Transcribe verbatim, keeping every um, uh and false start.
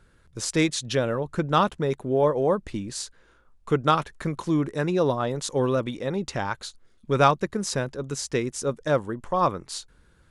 The States General could not make war or peace, could not conclude any alliance or levy any tax, without the consent of the states of every province.